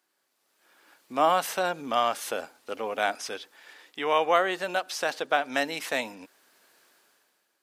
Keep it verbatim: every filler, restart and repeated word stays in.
"Martha, Martha," the Lord answered, "you are worried and upset about many things,